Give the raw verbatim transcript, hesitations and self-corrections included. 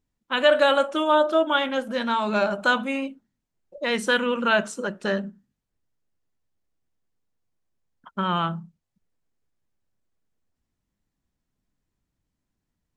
अगर गलत हुआ तो माइनस देना होगा, तभी ऐसा रूल रख सकते हैं। हाँ।